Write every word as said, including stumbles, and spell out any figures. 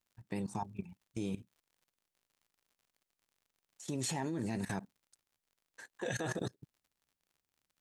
เป็นความเห็นดีทีมแชมป์เหมือนกันครับ